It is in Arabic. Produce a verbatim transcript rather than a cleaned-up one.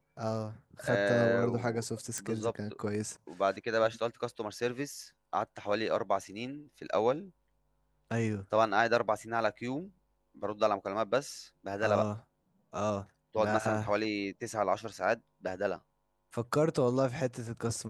اه، خدت انا آه برضو حاجة و- سوفت سكيلز كانت بالظبط. كويسة. وبعد كده بقى اشتغلت كاستمر سيرفيس، قعدت حوالي اربع سنين في الاول. ايوه. طبعا قاعد اربع سنين على كيو، برد على مكالمات بس بهدله بقى. اه. اه. تقعد ده مثلا حوالي تسعة ل عشر ساعات بهدله. فكرت والله في حتة الكاستمر